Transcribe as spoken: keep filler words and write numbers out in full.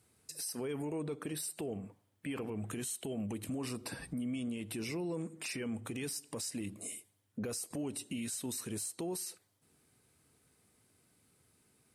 своего рода крестом, первым крестом, быть может, не менее тяжелым, чем крест последний. Господь Иисус Христос